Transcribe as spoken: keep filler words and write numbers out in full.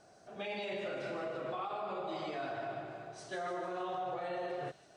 Main entrance, we're at the bottom of the uh, stairwell, right at